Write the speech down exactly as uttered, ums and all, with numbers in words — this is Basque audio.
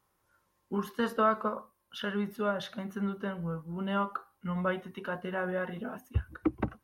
Ustez doako zerbitzua eskaintzen duten webguneok nonbaitetik atera behar irabaziak.